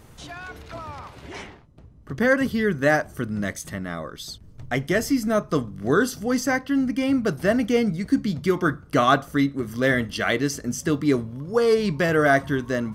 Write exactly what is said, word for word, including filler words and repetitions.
Prepare to hear that for the next ten hours. I guess he's not the worst voice actor in the game, but then again, you could be Gilbert Gottfried with laryngitis and still be a way better actor than